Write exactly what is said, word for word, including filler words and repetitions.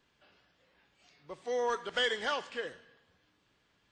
before debating health care.